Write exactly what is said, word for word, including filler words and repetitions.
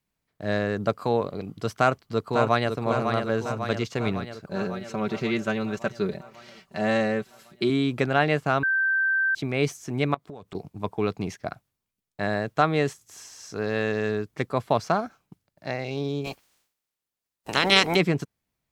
Do, koło, do startu, do kołowania do to można nawet dwadzieścia minut w samolocie siedzieć, zanim on wystartuje. I generalnie tam w miejscu nie ma płotu wokół lotniska. Tam jest tylko fosa i no nie, nie wiem co